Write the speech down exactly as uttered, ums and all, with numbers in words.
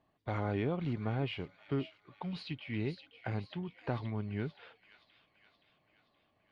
Par ailleurs, l'image peut constituer un tout harmonieux.